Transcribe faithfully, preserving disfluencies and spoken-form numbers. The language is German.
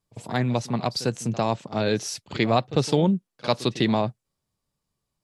auf ein, was man absetzen darf als Privatperson, gerade so Thema